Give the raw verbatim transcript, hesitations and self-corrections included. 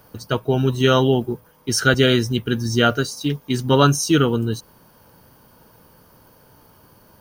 такому диалогу, исходя из непредвзятости и сбалансированности.